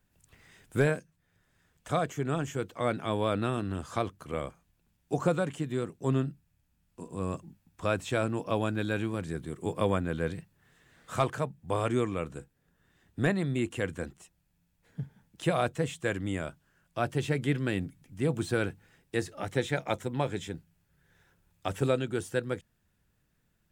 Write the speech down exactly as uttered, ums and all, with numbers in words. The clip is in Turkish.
Ve ta çünan şöt an avanan halkra. O kadar ki diyor onun o, padişahın o avaneleri var ya diyor, o avaneleri halka bağırıyorlardı. Menim mi kerdent ki ateş dermiya, ateşe girmeyin diye bu sefer ateşe atılmak için, atılanı göstermek.